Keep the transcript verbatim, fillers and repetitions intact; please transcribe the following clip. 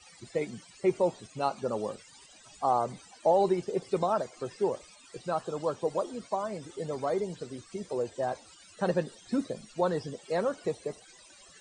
He's saying, hey, folks, it's not going to work. Um, all of these, it's demonic for sure. It's not going to work. But what you find in the writings of these people is that kind of an, two things. One is an anarchistic